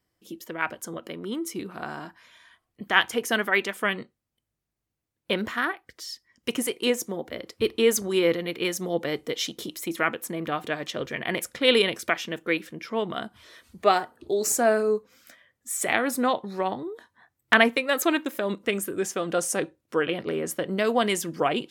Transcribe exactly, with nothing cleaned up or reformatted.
keeps the rabbits and what they mean to her, that takes on a very different impact, because it is morbid. It is weird and it is morbid that she keeps these rabbits named after her children. And it's clearly an expression of grief and trauma. But also, Sarah's not wrong. And I think that's one of the film things that this film does so brilliantly, is that no one is right